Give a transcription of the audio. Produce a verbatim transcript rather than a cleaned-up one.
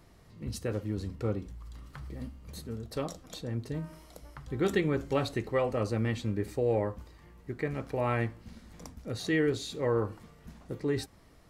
instead of using putty. Okay, let's do the top, same thing. The good thing with plastic weld, as I mentioned before, you can apply a series or at least